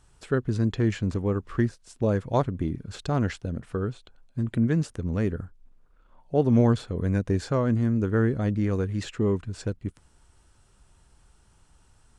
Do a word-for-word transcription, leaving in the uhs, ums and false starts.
Its representations of what a priest's life ought to be astonished them at first, and convinced them later, all the more so in that they saw in him the very ideal that he strove to set before.